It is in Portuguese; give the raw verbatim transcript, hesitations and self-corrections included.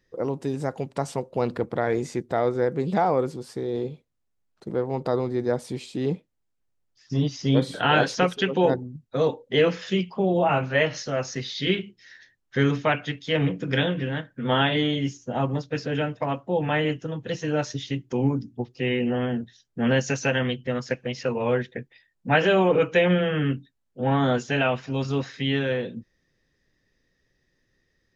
ela utilizar a computação quântica pra isso e tal, é bem da hora se você tiver vontade um dia de assistir. Sim, Eu sim. acho, eu Ah, acho que só que, você tipo, gostaria. eu, eu fico averso a assistir pelo fato de que é muito grande, né? Mas algumas pessoas já me falam, pô, mas tu não precisa assistir tudo, porque não, não necessariamente tem uma sequência lógica. Mas eu, eu tenho um- uma, sei lá, uma filosofia